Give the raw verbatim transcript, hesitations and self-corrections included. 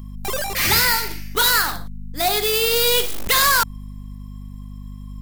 Round one, ready, go!